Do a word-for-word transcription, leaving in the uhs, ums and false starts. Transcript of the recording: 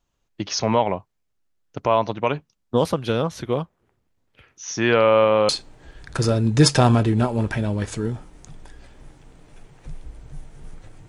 et qui sont morts là. T'as pas entendu parler? Non, ça me dit rien, c'est quoi? C'est euh... Because uh, this time I do not want to paint all the way through.